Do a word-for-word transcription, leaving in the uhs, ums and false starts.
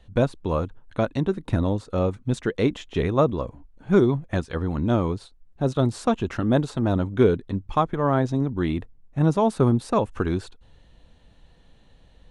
Best Blood got into the kennels of Mister H J Ludlow, who, as everyone knows, has done such a tremendous amount of good in popularizing the breed and has also himself produced